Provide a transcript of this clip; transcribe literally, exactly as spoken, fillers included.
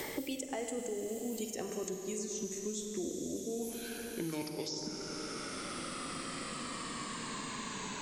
Gebiet Alto Douro liegt am portugiesischen Fluss Douro im Nordosten.